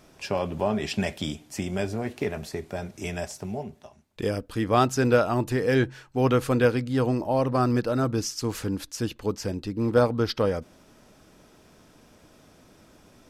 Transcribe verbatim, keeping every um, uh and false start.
csatban, és neki címezve, hogy kérem szépen, én ezt mondtam. Der Privatsender R T L wurde von der Regierung Orbán mit einer bis zu fünfzig-prozentigen Werbesteuer